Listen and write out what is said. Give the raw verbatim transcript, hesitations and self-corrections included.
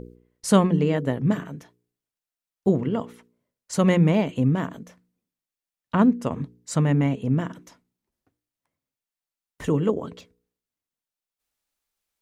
som leder Mad. Olof, som är med i Mad. Anton, som är med i Mad. Prolog.